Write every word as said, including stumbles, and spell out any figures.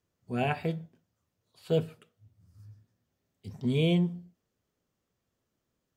واحد صفر اتنين